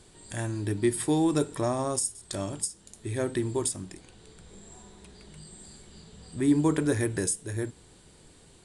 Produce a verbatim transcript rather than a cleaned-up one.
And before the class starts, we have to import something. We imported the headers. The head